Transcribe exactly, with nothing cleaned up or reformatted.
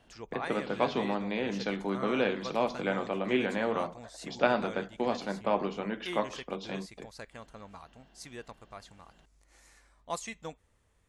Ettevõtte kasum on nii eelmisel kui ka üle-eelmisel aastal jäänud alla miljoni euro, mis tähendab, et puhas rentaablus on üks kuni kaks protsenti. Ensuite, donc,